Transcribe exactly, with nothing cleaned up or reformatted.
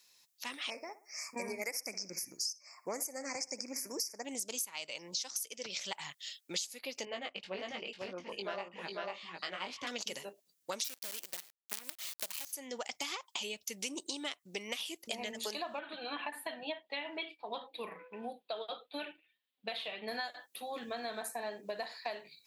فاهم حاجه؟ اني يعني عرفت اجيب الفلوس. وانس ان انا عرفت اجيب الفلوس فده بالنسبه لي سعاده، ان الشخص قدر يخلقها، مش فكره ان انا اتولدت انا عرفت اعمل كده وامشي الطريق ده، فاهمه؟ فبحس ان وقتها هي بتديني قيمه من ناحيه ان انا المشكله كنت... برضو ان انا حاسه ان هي بتعمل توتر، مود توتر بشع، ان انا طول ما انا مثلا بدخل